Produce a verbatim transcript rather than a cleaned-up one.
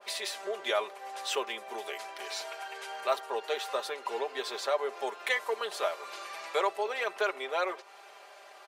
crisis mundial son imprudentes. Las protestas en Colombia se sabe por qué comenzaron, pero podrían terminar